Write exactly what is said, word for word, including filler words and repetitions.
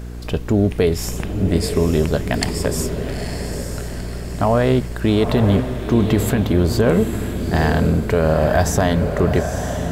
the two page this rule user can access. Now I create a new two different user and uh, assign two different